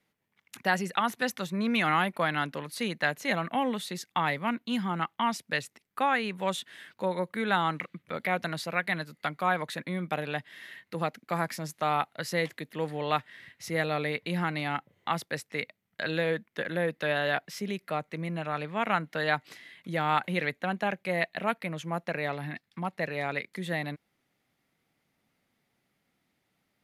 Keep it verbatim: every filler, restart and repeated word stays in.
Tämä siis asbestos-nimi on aikoinaan tullut siitä, että siellä on ollut siis aivan ihana asbestikaivos. Koko kylä on käytännössä rakennettu tämän kaivoksen ympärille tuhatkahdeksansataaseitsemänkymmentäluvulla. Siellä oli ihania asbestilöytöjä ja silikaattimineraalivarantoja ja hirvittävän tärkeä rakennusmateriaali materiaali kyseinen.